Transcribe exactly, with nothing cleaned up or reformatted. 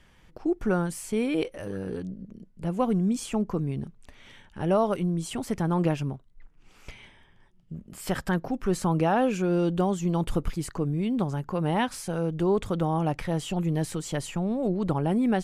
Couple, c'est euh, d'avoir une mission commune. Alors, une mission, c'est un engagement. Certains couples s'engagent dans une entreprise commune, dans un commerce, d'autres dans la création d'une association ou dans l'animation